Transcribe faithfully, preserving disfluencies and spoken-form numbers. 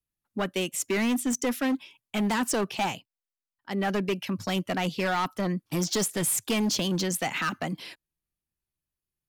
What they experience is different, and that's okay. Another big complaint that I hear often is just the skin changes that happen.